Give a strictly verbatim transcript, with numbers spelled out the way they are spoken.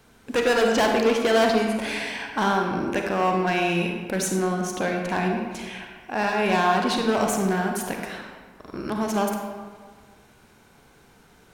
Takhle na začátek bych chtěla říct um, takovou moji personal story time. Uh, já, když mi bylo osmnáct, tak mnoho z vás